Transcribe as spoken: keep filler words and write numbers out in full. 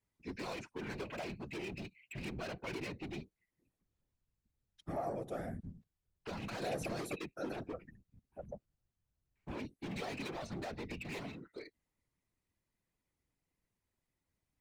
क्योंकि और स्कूल में तो पढ़ाई होती रहती, क्योंकि बर्फ पड़ी रहती थी। हाँ वो तो है। तो हम खाला समय से एंजॉय के लिए बहुत समझाते थे, क्योंकि हम